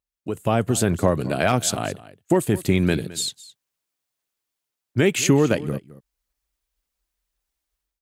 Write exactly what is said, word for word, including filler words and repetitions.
with five percent carbon dioxide for fifteen minutes. Make sure that your